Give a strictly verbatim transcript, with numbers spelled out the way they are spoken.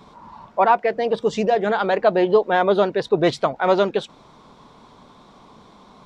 और आप कहते हैं कि इसको सीधा जो है ना अमेरिका भेज दो, मैं अमेजोन पे इसको बेचता हूँ, अमेजोन के